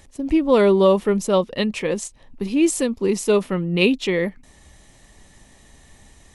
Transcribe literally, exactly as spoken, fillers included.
Some people are low from self-interest, but he's simply so from nature.